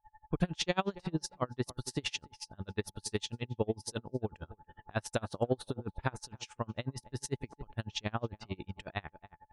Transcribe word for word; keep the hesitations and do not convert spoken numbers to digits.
Potentialities are dispositions, and a disposition involves an order, as does also the passage from any specific potentiality into act.